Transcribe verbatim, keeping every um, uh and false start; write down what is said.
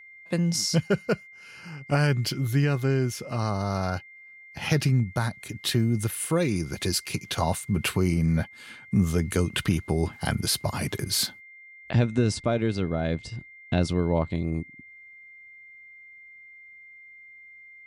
happens. And the others are heading back to the fray that is kicked off between the goat people and the spiders. Have the spiders arrived as we're walking?